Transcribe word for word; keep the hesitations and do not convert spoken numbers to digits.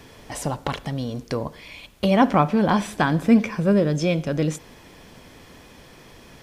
adesso l'appartamento era proprio la stanza in casa della gente. Ho delle